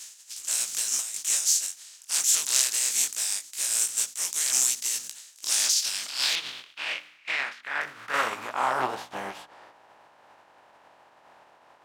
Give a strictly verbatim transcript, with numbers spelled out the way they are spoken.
uh, been my guest. Uh, I'm so glad to have you back. Uh, the program we did last time, I, I ask, I beg our listeners